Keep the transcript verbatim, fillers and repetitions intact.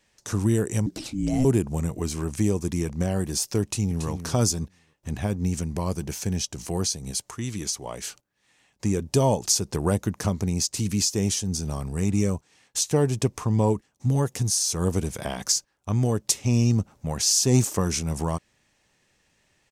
career imploded when it was revealed that he had married his thirteen-year-old cousin and hadn't even bothered to finish divorcing his previous wife. The adults at the record companies, T V stations, and on radio started to promote more conservative acts, a more tame, more safe version of rock.